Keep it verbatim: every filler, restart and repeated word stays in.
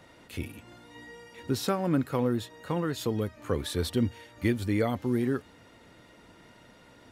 Key. The Salomon Colors Color Select Pro system gives the operator